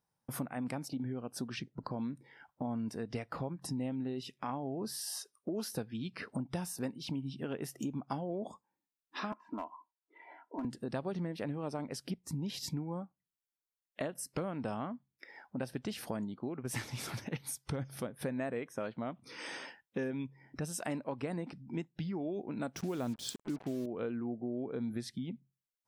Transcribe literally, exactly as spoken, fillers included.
von einem ganz lieben Hörer zugeschickt bekommen und äh, der kommt nämlich aus Osterwiek und das, wenn ich mich nicht irre, ist eben auch Harz noch. Und äh, da wollte mir nämlich ein Hörer sagen, es gibt nicht nur Elsburn da und das wird dich freuen, Nico, du bist ja nicht so ein Elsburn-Fanatic, sag ich mal. Ähm, das ist ein Organic mit Bio- und Naturland-Öko-Logo ähm, Whisky.